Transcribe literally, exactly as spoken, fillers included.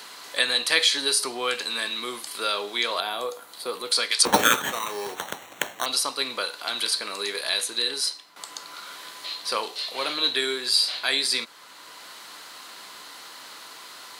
and then texture this to wood, and then move the wheel out so it looks like it's on the, onto something, but I'm just going to leave it as it is. So what I'm going to do is I use the